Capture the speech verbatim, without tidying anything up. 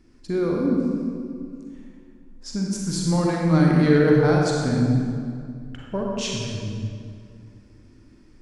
Still, since this morning my ear has been torturing.